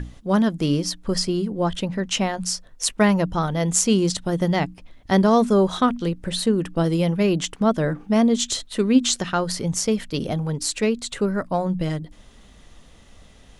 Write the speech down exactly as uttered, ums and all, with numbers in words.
One of these, Pussy, watching her chance, sprang upon and seized by the neck, and although hotly pursued by the enraged mother, managed to reach the house in safety and went straight to her own bed.